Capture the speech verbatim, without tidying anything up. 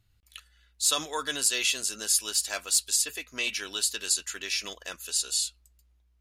Some organizations in this list have a specific major listed as a traditional emphasis.